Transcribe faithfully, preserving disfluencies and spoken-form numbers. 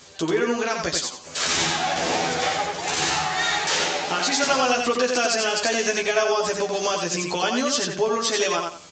tuvieron un gran peso. Así sonaban las protestas en las calles de Nicaragua hace poco más de cinco años. El pueblo se levantó.